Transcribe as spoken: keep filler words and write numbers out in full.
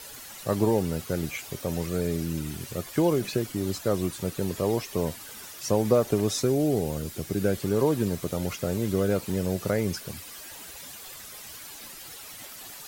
огромное количество. Там уже и актеры всякие высказываются на тему того, что солдаты ВСУ – это предатели Родины, потому что они говорят не на украинском.